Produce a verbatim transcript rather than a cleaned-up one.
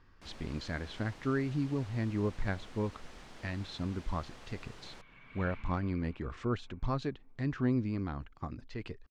This being satisfactory, he will hand you a passbook and some deposit tickets, whereupon you make your first deposit, entering the amount on the ticket.